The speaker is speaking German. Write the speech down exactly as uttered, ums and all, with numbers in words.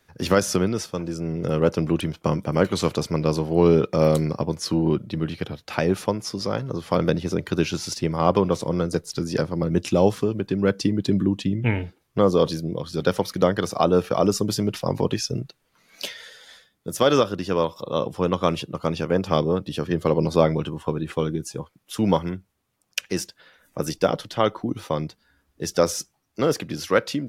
Ich weiß zumindest von diesen äh, Red and Blue Teams bei, bei Microsoft, dass man da sowohl ähm, ab und zu die Möglichkeit hat, Teil von zu sein. Also vor allem, wenn ich jetzt ein kritisches System habe und das online setzt, dass ich einfach mal mitlaufe mit dem Red Team, mit dem Blue Team. Mhm. Also auch, diesem, auch dieser DevOps-Gedanke, dass alle für alles so ein bisschen mitverantwortlich sind. Eine zweite Sache, die ich aber auch äh, vorher noch gar nicht, noch gar nicht erwähnt habe, die ich auf jeden Fall aber noch sagen wollte, bevor wir die Folge jetzt hier auch zumachen, ist, was ich da total cool fand, ist, dass ne, es gibt dieses Red Team,